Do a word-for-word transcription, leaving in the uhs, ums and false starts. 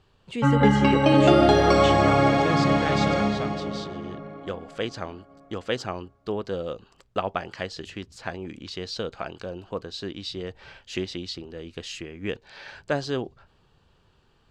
聚思汇其实有异曲同工之妙。在现在市场上，其实有非常有非常多的老板开始去参与一些社团跟或者是一些学习型的一个学院，但是